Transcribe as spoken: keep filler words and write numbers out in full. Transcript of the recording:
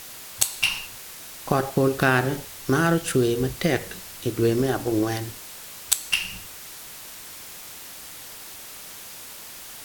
Kot pon kare maro chwe matek e dwe me abung'wen.